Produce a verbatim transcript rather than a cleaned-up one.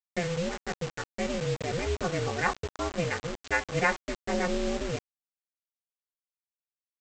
debería satisfacer el incremento demográfico de la isla gracias a la minería.